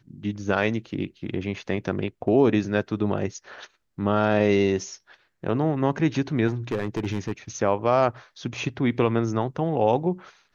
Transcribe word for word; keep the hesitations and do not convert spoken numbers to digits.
de design que, que a gente tem também, cores, né, tudo mais. Mas eu não, não acredito mesmo que a inteligência artificial vá substituir, pelo menos não tão logo,